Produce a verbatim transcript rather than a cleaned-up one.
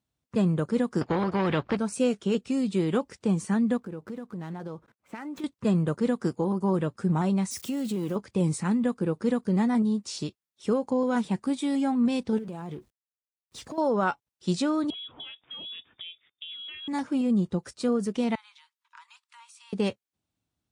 てんろくろくごごろく 度整形 きゅうじゅうろくてんさんろくろくろくなな 度 さんじゅってんろくろくごごろく マイナスきゅうじゅうろくてんさんろくろくろくなな に位置し、標高はひゃくじゅうよんメートルである。気候は非常にな冬に特徴づけられる亜熱帯性で、